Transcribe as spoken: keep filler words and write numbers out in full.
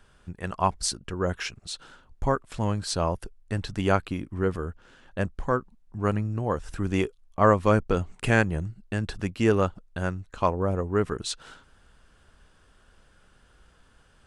in opposite directions, part flowing south into the Yaqui River and part running north through the Aravaipa Canyon into the Gila and Colorado rivers.